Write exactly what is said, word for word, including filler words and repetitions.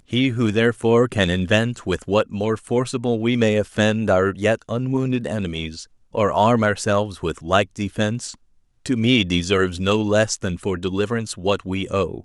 He who therefore can invent with what more forcible we may offend our yet unwounded enemies, or arm ourselves with like defense, to me deserves no less than for deliverance what we owe.